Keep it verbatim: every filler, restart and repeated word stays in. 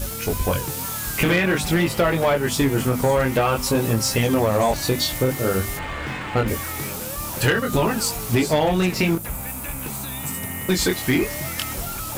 actual play. Commanders' three starting wide receivers, McLaurin, Dotson, and Samuel, are all six foot or under. Terry McLaurin's the only team. Only six feet?